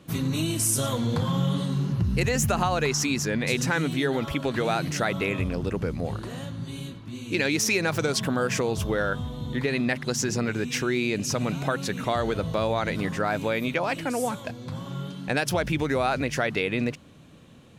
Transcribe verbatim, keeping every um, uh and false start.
You need someone. It is the holiday season, a time of year when people go out and try dating a little bit more. You know, you see enough of those commercials where you're getting necklaces under the tree and someone parks a car with a bow on it in your driveway and you go, I kind of want that. And that's why people go out and they try dating. They